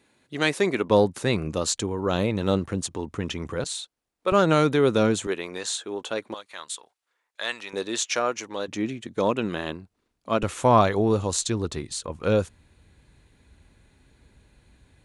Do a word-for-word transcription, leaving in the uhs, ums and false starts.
You may think it a bold thing thus to arraign an unprincipled printing press, but I know there are those reading this who will take my counsel, and in the discharge of my duty to God and man, I defy all the hostilities of earth